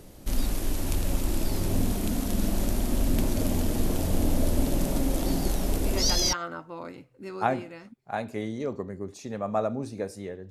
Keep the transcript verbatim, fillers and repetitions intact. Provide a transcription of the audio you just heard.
Italiana poi, devo An dire. anche io come col cinema, ma la musica sì, hai